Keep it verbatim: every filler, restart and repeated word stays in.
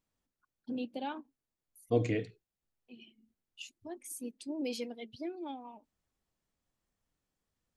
Anitra. Ok. Et je crois que c'est tout, mais j'aimerais bien. euh,